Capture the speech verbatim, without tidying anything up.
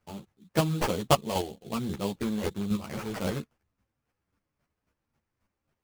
金水北路溫魚路便利店買汽水